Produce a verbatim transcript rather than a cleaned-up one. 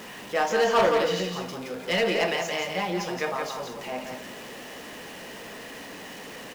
Yeah, so that's how the relationship continued. And then with M S N, then I used my grandma's phone to text.